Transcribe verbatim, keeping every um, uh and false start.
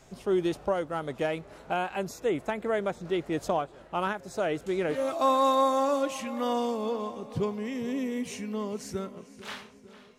through this programme again. Uh, and Steve, thank you very much indeed for your time. And I have to say, it's been, you know...